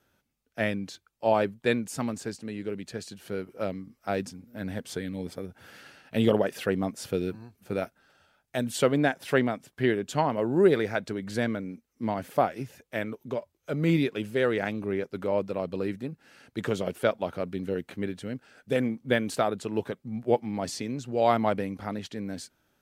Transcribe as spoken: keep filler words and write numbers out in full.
and I then someone says to me, you've got to be tested for um, AIDS and, and Hep C and all this other, and you've got to wait three months for the mm-hmm. for that. And so in that three-month period of time, I really had to examine my faith and got immediately very angry at the God that I believed in because I felt like I'd been very committed to him. Then then started to look at what were my sins, why am I being punished in this